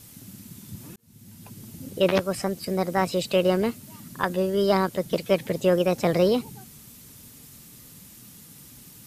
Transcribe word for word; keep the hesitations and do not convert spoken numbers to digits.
ये देखो संत सुंदरदास स्टेडियम है। अभी भी यहाँ पे क्रिकेट प्रतियोगिता चल रही है।